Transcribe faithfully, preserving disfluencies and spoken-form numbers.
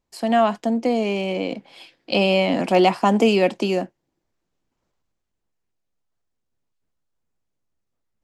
Suena bastante eh, relajante y divertido.